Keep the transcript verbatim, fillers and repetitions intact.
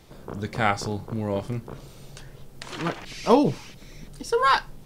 the castle more often. Right. Oh, it's a rat.